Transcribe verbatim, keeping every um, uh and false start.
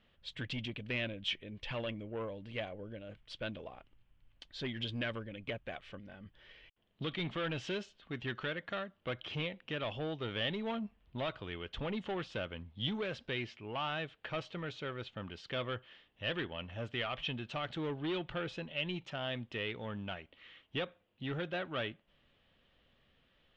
strategic advantage in telling the world, yeah, we're going to spend a lot. So you're just never going to get that from them. Looking for an assist with your credit card but can't get a hold of anyone? Luckily, with twenty-four seven U S based live customer service from Discover, everyone has the option to talk to a real person anytime, day or night. Yep, you heard that right.